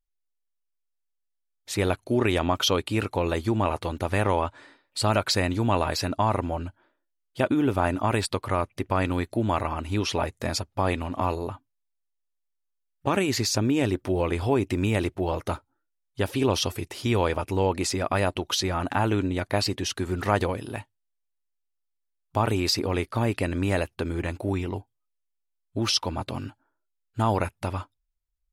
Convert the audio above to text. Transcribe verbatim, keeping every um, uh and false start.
Siellä kurja maksoi kirkolle jumalatonta veroa saadakseen jumalaisen armon, ja ylväin aristokraatti painui kumaraan hiuslaitteensa painon alla. Pariisissa mielipuoli hoiti mielipuolta, ja filosofit hioivat loogisia ajatuksiaan älyn ja käsityskyvyn rajoille. Pariisi oli kaiken mielettömyyden kuilu, uskomaton, naurettava,